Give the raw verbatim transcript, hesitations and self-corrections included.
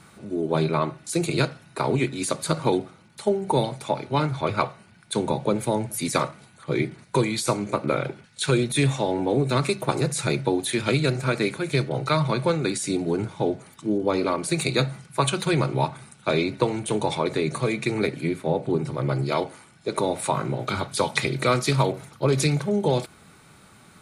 胡惟南星期一九月二十七號通過台灣海峽，中國軍方指責佢居心不良。隨住航母打擊群一齊部署喺印太地區嘅皇家海軍李士滿號，胡惟南星期一發出推文話，喺東中國海地區經歷與伙伴同埋盟友一個繁忙嘅合作期間之後，我哋正通過